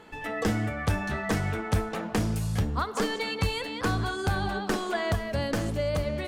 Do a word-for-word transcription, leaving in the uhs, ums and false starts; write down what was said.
I'm tuning in of a local F M stereo.